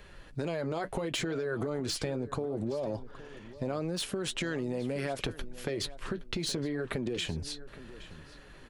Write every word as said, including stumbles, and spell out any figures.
then I am not quite sure they are going to stand the cold well, and on this first journey they may have to face pretty severe conditions.